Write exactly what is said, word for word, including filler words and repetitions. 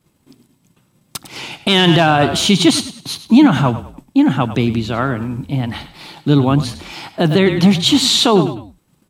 And uh, she's just, you know how you know how babies are and, and little ones. Uh, they're they're just so